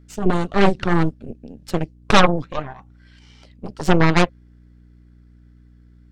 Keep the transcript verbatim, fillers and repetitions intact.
samaan aikaan se oli kauheaa, mutta samaan aikaan